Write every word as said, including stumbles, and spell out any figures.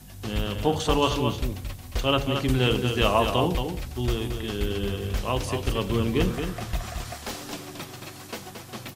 Қоқыс шаруашылығының шығаратын мекемелері бізде алтау, бұл алты секторға бөлінген.